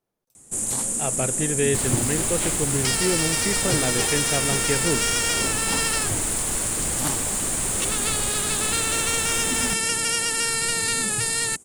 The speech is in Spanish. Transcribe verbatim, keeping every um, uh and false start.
A partir de ese momento se convirtió en un fijo en la defensa blanquiazul.